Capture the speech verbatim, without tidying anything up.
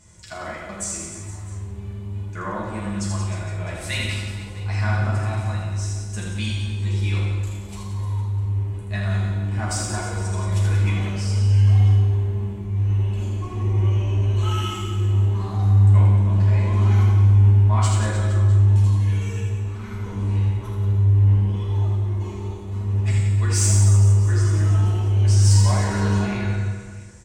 Alright, let's see. They're all healing this one guy, but I think I have enough halflings to beat the heal. And I have some halflings going into the healers. Oh, okay. Mosh pit. Where's, where's the, where's the squire?